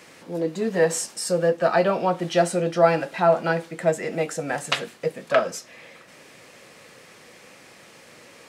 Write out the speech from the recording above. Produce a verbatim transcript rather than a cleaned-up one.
I'm going to do this so that the, I don't want the gesso to dry on the palette knife because it makes a mess as it, if it does.